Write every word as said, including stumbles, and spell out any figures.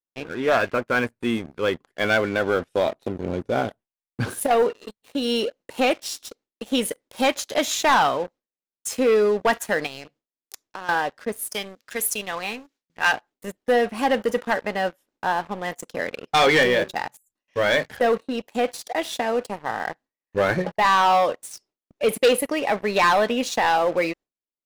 Yeah, Duck Dynasty, like, and I would never have thought something like that. So he pitched, he's pitched a show to, what's her name? Uh, Kristen, Kristi Noem, uh, the, the head of the Department of uh, Homeland Security. Oh, yeah, yeah. D H S. Right. So he pitched a show to her. Right. About, it's basically a reality show where you